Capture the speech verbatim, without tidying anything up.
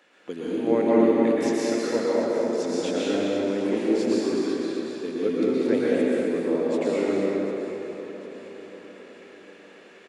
But in the morning, at six o'clock, the sunshine awakens the sisters. They looked and thanked for God's children.